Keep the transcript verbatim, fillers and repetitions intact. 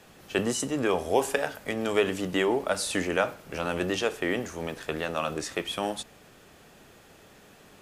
J'ai décidé de refaire une nouvelle vidéo à ce sujet-là. J'en avais déjà fait une, je vous mettrai le lien dans la description.